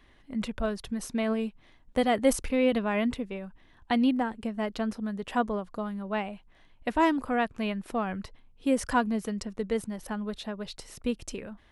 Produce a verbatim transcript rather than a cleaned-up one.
interposed Miss Maylie, that at this period of our interview I need not give that gentleman the trouble of going away. If I am correctly informed, he is cognizant of the business on which I wish to speak to you.